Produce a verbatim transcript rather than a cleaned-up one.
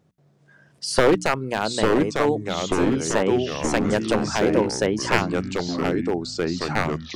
水浸眼嚟你都唔死，成日仲喺度死撐